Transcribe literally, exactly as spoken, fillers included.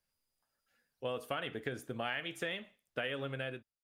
Well, it's funny because the Miami team, they eliminated